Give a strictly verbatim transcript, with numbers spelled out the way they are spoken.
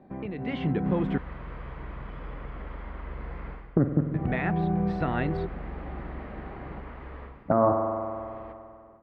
In addition to poster maps, signs, uh.